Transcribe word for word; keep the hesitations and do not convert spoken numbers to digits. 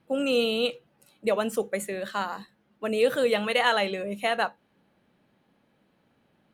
พรุ่งนี้เดี๋ยววันศุกร์ไปซื้อค่ะวันนี้ก็คือยังไม่ได้อะไรเลยแค่แบบ